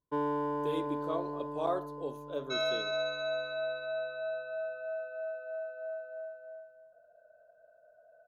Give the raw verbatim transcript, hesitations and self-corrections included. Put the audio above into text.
They become a part of everything.